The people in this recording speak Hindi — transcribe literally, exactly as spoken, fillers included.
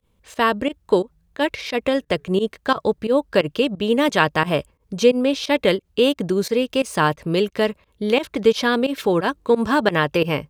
फ़ैब्रिक को कट शटल तकनीक का उपयोग करके बीना जाता है जिनमें शटल एक दूसरे के साथ मिलकर लेफ़्ट दिशा में फोड़ा कुंभा बनाते हैं।